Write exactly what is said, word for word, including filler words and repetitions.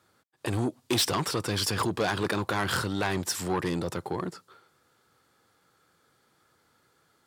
En hoe is dat, dat deze twee groepen eigenlijk aan elkaar gelijmd worden in dat akkoord?